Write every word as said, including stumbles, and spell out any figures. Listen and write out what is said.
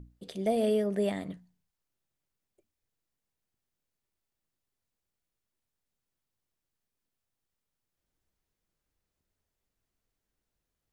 şekilde yayıldı yani.